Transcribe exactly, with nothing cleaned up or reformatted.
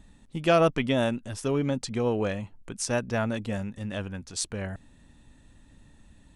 He got up again, as though he meant to go away, but sat down again in evident despair.